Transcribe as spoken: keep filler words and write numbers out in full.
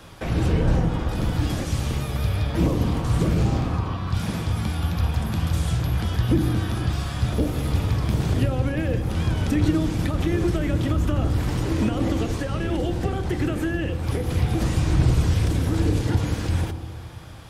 やべえ、敵の家系部隊が来ました。なんとかしてあれを追っ払ってください。